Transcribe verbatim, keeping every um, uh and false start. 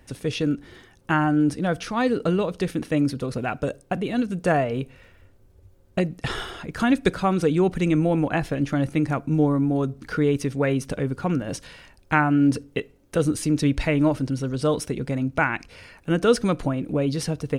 efficient. And, you know, I've tried a lot of different things with dogs like that. But at the end of the day, it, it kind of becomes like you're putting in more and more effort and trying to think out more and more creative ways to overcome this. And it doesn't seem to be paying off in terms of the results that you're getting back. And there does come a point where you just have to think,